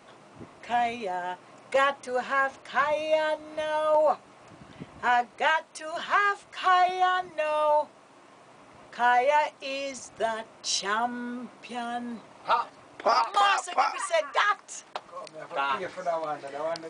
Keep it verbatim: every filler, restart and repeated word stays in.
Kaya, got to have Kaya now. I got to have Kaya now. Kaya is the champion. Ha! Pa, pa, Master pa. Give me say that. Come here for that one. That one.